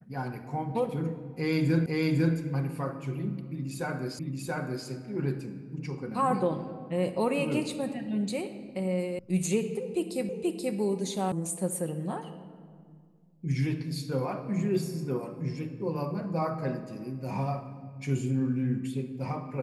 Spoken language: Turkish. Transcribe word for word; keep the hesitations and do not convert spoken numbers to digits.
Yani computer aided, aided manufacturing, bilgisayar, des bilgisayar destekli üretim. Bu çok önemli. Pardon, e, oraya evet. geçmeden önce e, ücretli mi peki, peki bu dışarıdığınız tasarımlar? Ücretlisi de var, ücretsiz de var. Ücretli olanlar daha kaliteli, daha çözünürlüğü yüksek, daha